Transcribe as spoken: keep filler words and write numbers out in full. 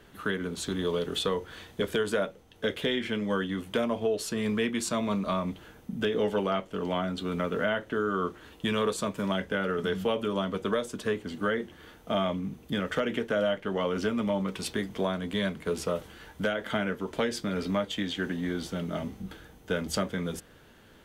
created in the studio later. So if there's that occasion where you've done a whole scene, maybe someone um, they overlap their lines with another actor, or you notice something like that, or they flub their line, but the rest of the take is great. Um, you know, try to get that actor while he's in the moment to speak the line again, because uh, that kind of replacement is much easier to use than um, than something that's